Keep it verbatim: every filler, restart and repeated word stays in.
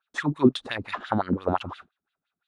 Too good to take a hand without him.